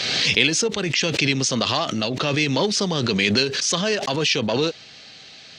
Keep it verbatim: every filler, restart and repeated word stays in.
එලෙස පරීක්ෂා කිරීම සඳහා නෞකාවේ මව් සමාගමේද සහාය අවශ්‍ය බව